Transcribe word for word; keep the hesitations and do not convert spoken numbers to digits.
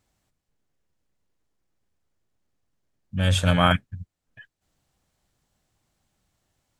ماشي انا معاك.